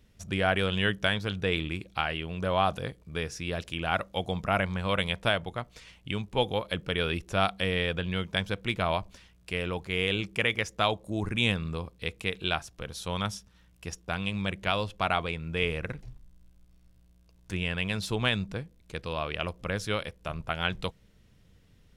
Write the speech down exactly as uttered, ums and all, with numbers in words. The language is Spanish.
diario del New York Times, el Daily, hay un debate de si alquilar o comprar es mejor en esta época, y un poco el periodista eh, del New York Times explicaba que lo que él cree que está ocurriendo es que las personas que están en mercados para vender tienen en su mente que todavía los precios están tan altos